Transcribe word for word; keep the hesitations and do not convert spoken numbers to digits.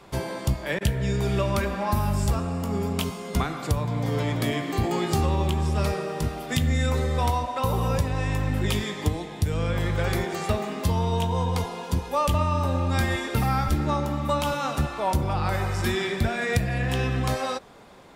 Em như loài hoa sắc hương mang cho người niềm vui dối gian. Tình yêu còn đâu hỡi em khi cuộc đời đầy sông tố. Qua bao ngày tháng vong ba còn lại gì đây em ơi.